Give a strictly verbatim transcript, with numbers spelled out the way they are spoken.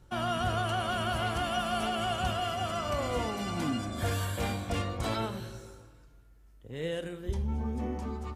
Erwin